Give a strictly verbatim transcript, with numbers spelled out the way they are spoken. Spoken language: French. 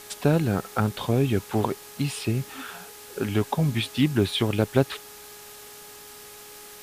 Installe un treuil pour hisser le combustible sur la plateforme.